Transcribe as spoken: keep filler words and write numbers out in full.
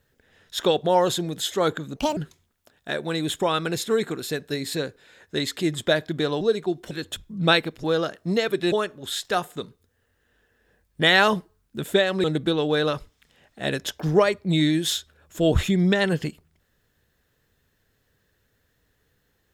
Scott Morrison, with the stroke of the pen, uh, when he was Prime Minister, he could have sent these uh, these kids back to Billa. Political to make a Biloela, never did. Point will stuff them. Now, the family under Biloela, and it's great news for humanity.